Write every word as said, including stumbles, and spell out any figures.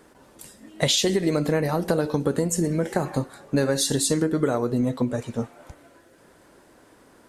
È scegliere di mantenere alta la competenza del mercato, devo essere sempre più bravo dei miei competitor.